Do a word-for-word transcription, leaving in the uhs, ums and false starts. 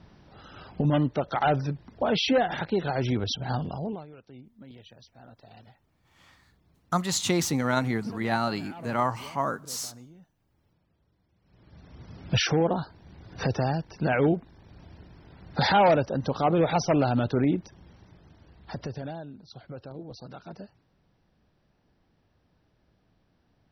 ومنطق عذب وأشياء حقيقة عجيبة سبحان الله. والله يعطي من يشاء سبحانه وتعالى. I'm just chasing around here the reality that our hearts مشهورة فتاة لعوب فحاولت أن تقابله وحصل لها ما تريد حتى تنال صحبته وصداقته.